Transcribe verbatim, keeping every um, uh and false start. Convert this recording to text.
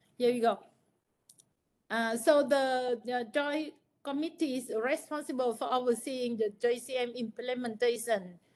Here we go. Uh, so the, the Joint Committee is responsible for overseeing the J C M implementation